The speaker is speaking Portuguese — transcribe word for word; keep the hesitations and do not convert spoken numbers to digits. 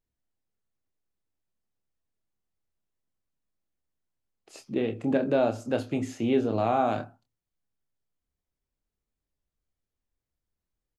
É, tem da- das, das princesas lá.